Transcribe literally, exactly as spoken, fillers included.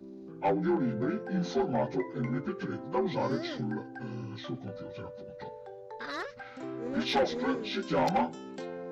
audiolibri in formato emme pi tre da usare sul, eh, sul computer, appunto. Il software si chiama